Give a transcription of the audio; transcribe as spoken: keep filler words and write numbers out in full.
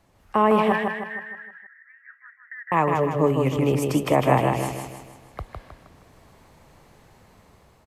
A i awr yn hwyr nes ti gyrraedd.